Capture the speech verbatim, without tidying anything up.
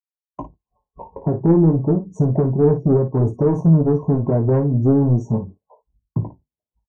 Actualmente se encuentra de gira por Estados Unidos junto a Don Jamieson.